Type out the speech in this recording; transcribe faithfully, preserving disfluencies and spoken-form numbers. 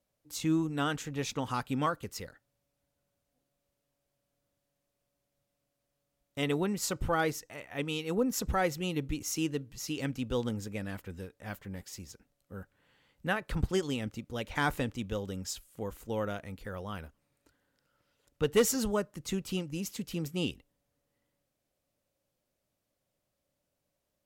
two non-traditional hockey markets here. And it wouldn't surprise. I mean, it wouldn't surprise me to be, see the see empty buildings again after the after next season, or not completely empty, like half empty buildings for Florida and Carolina. But this is what the two team, these two teams need.